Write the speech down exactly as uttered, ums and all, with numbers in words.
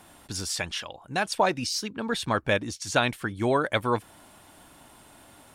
is essential, and that's why the Sleep Number smart bed is designed for your ever